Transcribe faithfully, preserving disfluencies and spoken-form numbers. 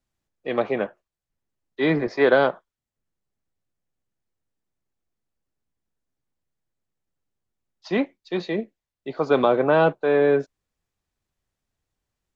Imagina. Sí, sí, sí, era. Sí, sí, sí. Hijos de magnates.